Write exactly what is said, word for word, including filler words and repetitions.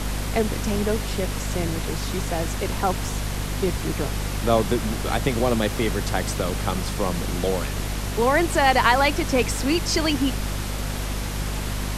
And potato chip sandwiches, she says it helps if you're drunk. Though, the, I think one of my favorite texts, though, comes from Lauren. Lauren said, I like to take sweet chili heat